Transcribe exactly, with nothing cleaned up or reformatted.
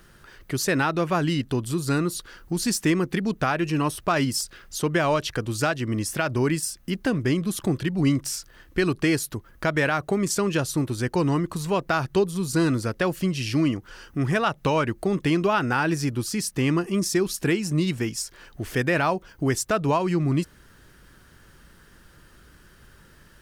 Que o Senado avalie todos os anos o sistema tributário de nosso país, sob a ótica dos administradores e também dos contribuintes. Pelo texto, caberá à Comissão de Assuntos Econômicos votar todos os anos, até o fim de junho, um relatório contendo a análise do sistema em seus três níveis: o federal, o estadual e o municipal.